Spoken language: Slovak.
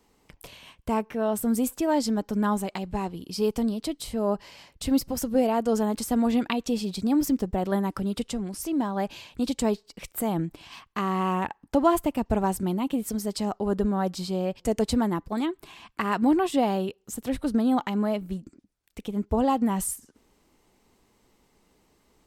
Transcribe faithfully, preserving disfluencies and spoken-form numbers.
tak som zistila, že ma to naozaj aj baví. Že je to niečo, čo, čo mi spôsobuje radosť a na čo sa môžem aj tešiť. Že nemusím to brať len ako niečo, čo musím, ale niečo, čo aj chcem. A to bola taká prvá zmena, kedy som sa začala uvedomovať, že to je to, čo ma naplňa. A možno, že aj sa trošku zmenilo aj moje, taký ten pohľad na